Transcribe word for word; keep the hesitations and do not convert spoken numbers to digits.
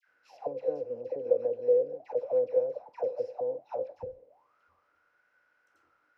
soixante-quinze montée de la Madeleine, quatre-vingt-quatre, quatre cents, Apt.